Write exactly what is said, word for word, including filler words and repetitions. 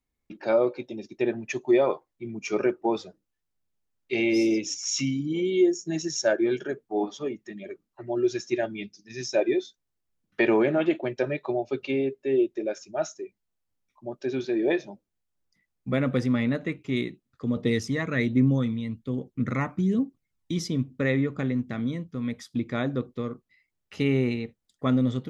que tienes que tener mucho cuidado y mucho reposo. Eh, sí es necesario el reposo y tener como los estiramientos necesarios, pero bueno, oye, cuéntame cómo fue que te, te lastimaste, cómo te sucedió eso. Bueno, pues imagínate que, como te decía, a raíz de un movimiento rápido y sin previo calentamiento, me explicaba el doctor que cuando nosotros